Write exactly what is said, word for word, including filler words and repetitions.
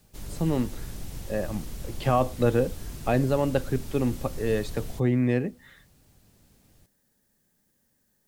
Sanın e, kağıtları, aynı zamanda kriptonun pa- e, işte coinleri